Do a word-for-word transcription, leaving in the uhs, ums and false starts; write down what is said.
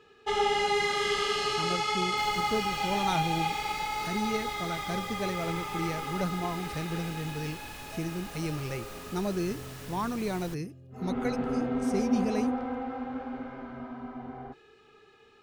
நமக்கு உற்றோடு தோழனாகவும் அரிய பல கருத்துக்களை வழங்கக்கூடிய ஊடகமாகவும் செயல்படுகிறது என்பதில் சிறிதும் ஐயமில்லை. நமது வானொலியானது மக்களுக்கு செய்திகளை